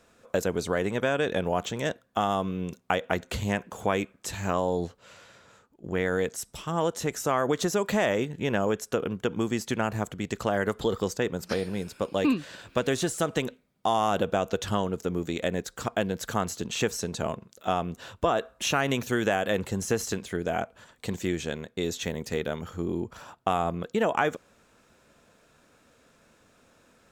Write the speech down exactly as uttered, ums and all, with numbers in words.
as I was writing about it and watching it. Um, I, I can't quite tell where its politics are, which is okay. You know, it's the, the movies do not have to be declarative political statements by any means, but like, but there's just something odd about the tone of the movie and its and its constant shifts in tone. Um, but shining through that and consistent through that confusion is Channing Tatum, who, um, you know, I've